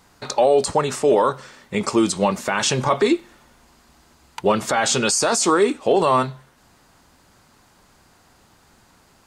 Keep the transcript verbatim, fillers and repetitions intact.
All twenty-four includes one fashion puppy, one fashion accessory, hold on,